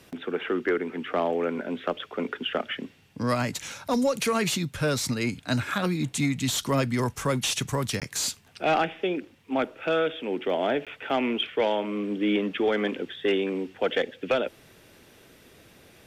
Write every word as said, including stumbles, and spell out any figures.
sort of through building control and, and subsequent construction. Right. And what drives you personally, and how do you describe your approach to projects? Uh, I think my personal drive comes from the enjoyment of seeing projects develop.